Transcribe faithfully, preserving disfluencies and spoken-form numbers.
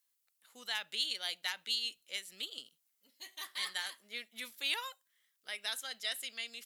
who that be. Like, that be is me. And that, you, you feel? Like, that's what Jesse made me